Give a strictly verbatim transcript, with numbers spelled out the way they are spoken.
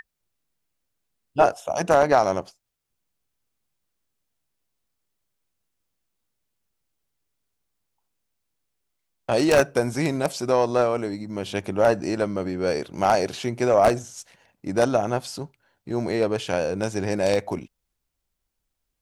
لا ساعتها هاجي على نفسي. هي التنزيه النفسي ده والله هو اللي بيجيب مشاكل. الواحد ايه لما بيبقى قر- معاه قرشين كده وعايز يدلع نفسه، يوم ايه يا باشا نازل هنا ياكل.